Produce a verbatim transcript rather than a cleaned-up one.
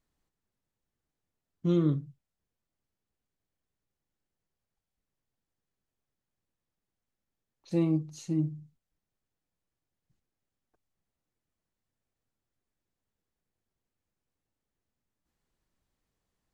Hum, sim, sim.